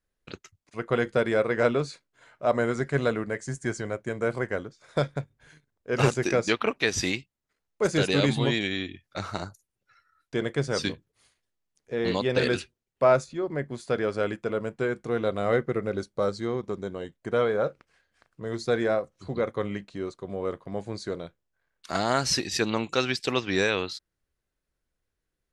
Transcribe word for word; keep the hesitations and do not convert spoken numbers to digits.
recolectaría regalos, a menos de que en la luna existiese una tienda de regalos. En ese Te- caso, Yo creo que sí. pues si es Estaría turismo, muy... Ajá. tiene que serlo. Sí. Eh, Un y en el hotel. espacio me gustaría, o sea, literalmente dentro de la nave, pero en el espacio donde no hay gravedad, me gustaría Ujú. jugar con líquidos, como ver cómo funciona. Ah, sí, si nunca has visto los videos.